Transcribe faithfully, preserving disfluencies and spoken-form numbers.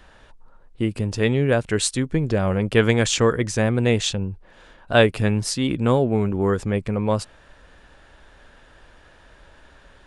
He continued after stooping down and giving a short examination. I can see no wound worth making a muss.